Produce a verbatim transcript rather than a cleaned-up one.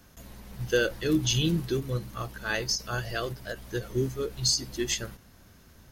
The Eugene Dooman Archives are held at the Hoover Institution.